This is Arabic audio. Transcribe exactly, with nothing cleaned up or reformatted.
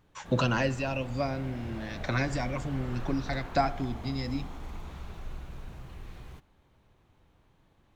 وكان عايز يعرف بقى إن كان عايز يعرّفهم إن كل حاجة بتاعته والدنيا دي.